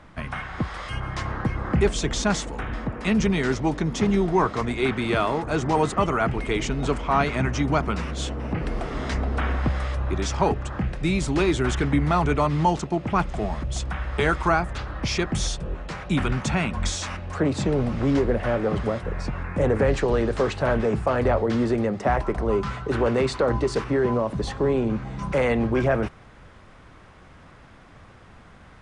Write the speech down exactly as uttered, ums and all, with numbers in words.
If successful, engineers will continue work on the A B L as well as other applications of high-energy weapons. It is hoped these lasers can be mounted on multiple platforms, aircraft, ships, even tanks. Pretty soon, we are going to have those weapons. And eventually, the first time they find out we're using them tactically is when they start disappearing off the screen and we haven't